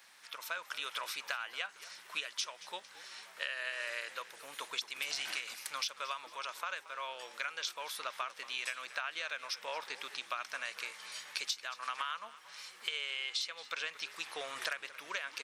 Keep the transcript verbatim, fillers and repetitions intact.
Il trofeo Clio Trophy Italia qui al Ciocco, eh, dopo appunto questi mesi che non sapevamo cosa fare, però un grande sforzo da parte di Renault Italia, Renault Sport e tutti i partner che, che ci danno una mano, e siamo presenti qui con tre vetture, anche